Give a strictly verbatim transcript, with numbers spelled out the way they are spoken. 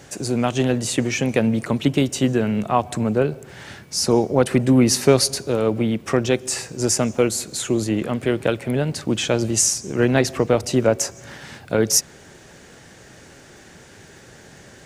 The marginal distribution can be complicated and hard to model. So what we do is first uh, we project the samples through the empirical cumulant, which has this very nice property that uh, it's